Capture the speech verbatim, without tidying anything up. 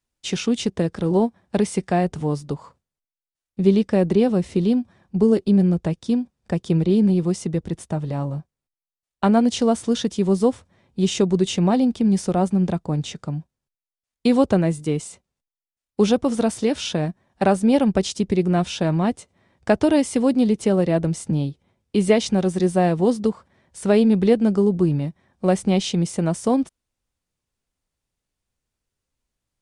Чешуйчатое крыло рассекает воздух. Великое древо Филим было именно таким, каким Рейна его себе представляла. Она начала слышать его зов, еще будучи маленьким несуразным дракончиком. И вот она здесь. Уже повзрослевшая, размером почти перегнавшая мать, которая сегодня летела рядом с ней, изящно разрезая воздух своими бледно-голубыми, лоснящимися на солнце